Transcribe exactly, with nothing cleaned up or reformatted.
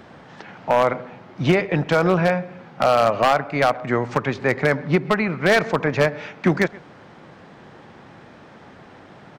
और ये इंटरनल है गार की, आप जो फुटेज देख रहे हैं ये बड़ी रेयर फुटेज है क्योंकि